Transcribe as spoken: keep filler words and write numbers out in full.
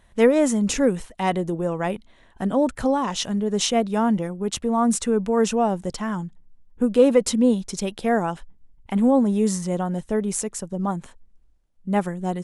"There is, in truth," added the wheelwright, "an old calash under the shed yonder which belongs to a bourgeois of the town, who gave it to me to take care of, and who only uses it on the thirty-sixth of the month. Never, that is